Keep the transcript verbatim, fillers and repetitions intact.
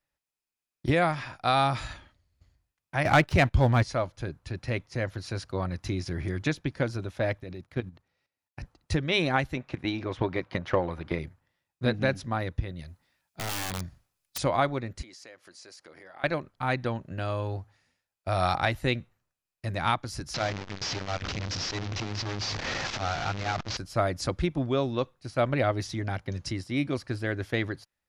Yeah, uh, I, I can't pull myself to, to take San Francisco on a teaser here just because of the fact that it could. To me, I think the Eagles will get control of the game. That mm-hmm. That's my opinion. Um, so I wouldn't tease San Francisco here. I don't. I don't know. Uh, I think. And the opposite side, you're going to see a lot of Kansas City teasers uh, on the opposite side. So people will look to somebody. Obviously, you're not going to tease the Eagles because they're the favorites.